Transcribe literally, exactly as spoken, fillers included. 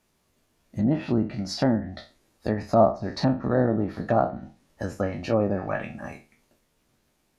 Initially concerned, their thoughts are temporarily forgotten as they enjoy their wedding night.